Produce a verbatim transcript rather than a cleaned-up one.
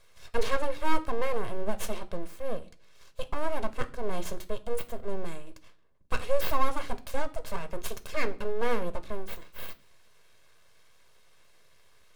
and having heard the manner in which he had been freed, he ordered a proclamation to be instantly made, that whosoever had killed the dragon should come and marry the princess.